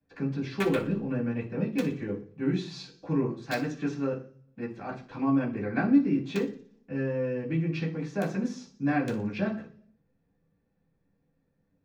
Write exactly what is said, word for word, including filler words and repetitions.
sıkıntı şu olabilir, onu hemen eklemek gerekiyor. Döviz kuru serbest piyasada artık tamamen belirlenmediği için e, bir gün çekmek isterseniz nereden olacak?